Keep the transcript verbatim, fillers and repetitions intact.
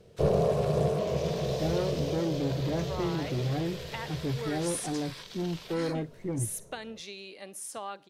Cada del desgaste natural asociado a las interacciones. Spongy and soggy.